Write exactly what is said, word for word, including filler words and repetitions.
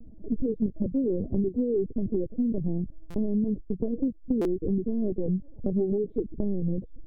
Completion Kabul and the Guru Temple of Kandahar are amongst the greatest jewels in the diadem of a worship pyramid.